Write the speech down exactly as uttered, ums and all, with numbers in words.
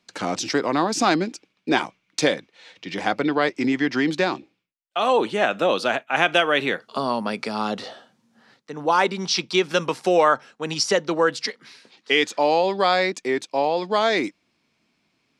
concentrate on our assignment. Now, Ted, did you happen to write any of your dreams down? Oh, yeah, those. I, I have that right here. Oh, my God. Then why didn't you give them before when he said the words dream? It's all right. It's all right.